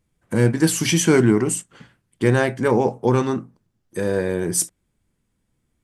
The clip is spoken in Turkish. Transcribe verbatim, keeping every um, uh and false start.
Ee, bir de sushi söylüyoruz. Genellikle o oranın e,